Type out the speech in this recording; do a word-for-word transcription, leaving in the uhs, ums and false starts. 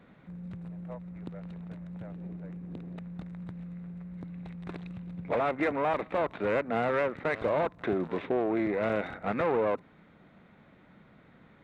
and talk to you about this thing in Southeast Asia. Well, I've given a lot of thought to that, and I rather think I ought to before we, uh, I know we ought